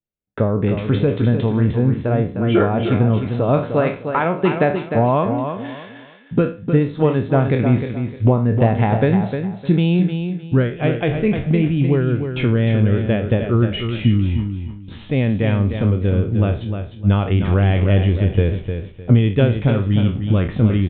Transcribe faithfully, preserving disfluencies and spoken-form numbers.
garbage, garbage for sentimental reasons that I rewatch, even though it sucks. Like, I don't think that's wrong. But this one is not going to be one that that happens to me. Right. I, I think maybe where Turan or that, that urge to sand down some of the less not a drag edges of this. I mean, it does kind of read like somebody